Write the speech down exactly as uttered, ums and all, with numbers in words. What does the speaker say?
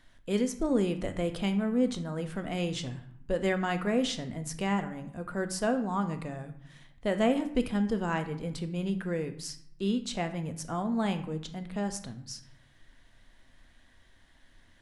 It is believed that they came originally from Asia, but their migration and scattering occurred so long ago that they have become divided into many groups, each having its own language and customs.